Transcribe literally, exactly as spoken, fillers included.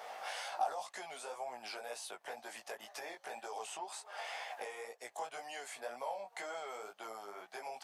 Alors que nous avons une jeunesse pleine de vitalité, pleine de ressources, et, et quoi de mieux finalement que de démontrer